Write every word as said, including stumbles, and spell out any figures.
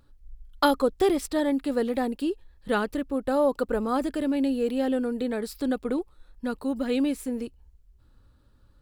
ఆ కొత్త రెస్టారెంట్కి వెళ్ళడానికి రాత్రిపూట ఒక ప్రమాదకరమైన ఏరియాలో నుండి నడుస్తున్నప్పుడు నాకు భయమేసింది.